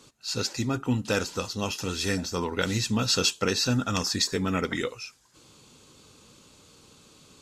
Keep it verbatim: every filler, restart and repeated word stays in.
S'estima que un terç dels nostres gens de l'organisme s'expressen en el sistema nerviós.